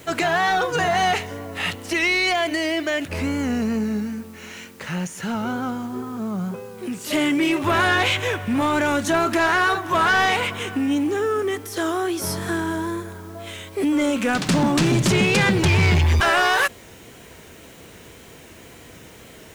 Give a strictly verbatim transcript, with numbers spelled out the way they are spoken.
너가 왜 하지 않을 만큼 가서 Tell me why 멀어져가 why 네 눈에 더 이상 내가 보이지 않니